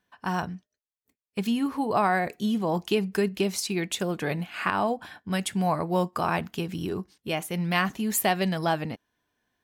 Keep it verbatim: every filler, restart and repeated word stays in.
Um, if you who are evil give good gifts to your children, how much more will God give you? Yes, in Matthew seven eleven,